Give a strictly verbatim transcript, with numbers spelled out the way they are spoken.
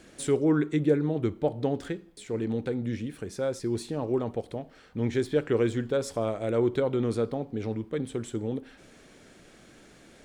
Ce rôle également de porte d'entrée sur les montagnes du Gifre, et ça, c'est aussi un rôle important. Donc j'espère que le résultat sera à la hauteur de nos attentes, mais j'en doute pas une seule seconde.